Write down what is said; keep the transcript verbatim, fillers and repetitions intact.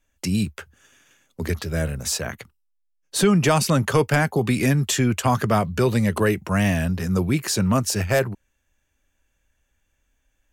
deep. We'll get to that in a sec. Soon, Jocelyn Kopak will be in to talk about building a great brand. In the weeks and months ahead,